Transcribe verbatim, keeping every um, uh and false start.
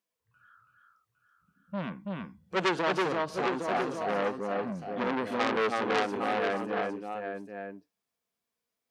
Hmm. Hmm. But there's also, there's also some sense where, you know, your founders and and and